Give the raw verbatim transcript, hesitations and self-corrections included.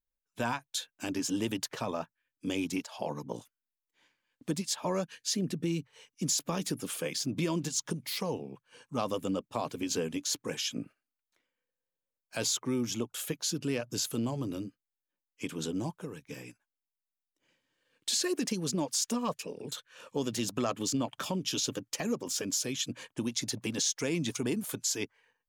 That and his livid colour made it horrible. But its horror seemed to be in spite of the face and beyond its control, rather than a part of his own expression. As Scrooge looked fixedly at this phenomenon, it was a knocker again. To say that he was not startled, or that his blood was not conscious of a terrible sensation to which it had been a stranger from infancy,